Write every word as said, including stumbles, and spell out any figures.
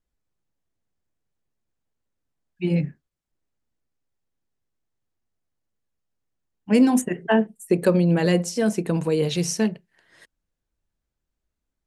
Oui, oui, non, c'est ça. C'est comme une maladie, hein, c'est comme voyager seul.